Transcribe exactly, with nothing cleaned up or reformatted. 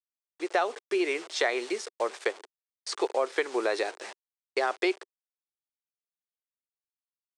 Without parent child is orphan, इसको orphan बोला जाता है। यहाँ पे एक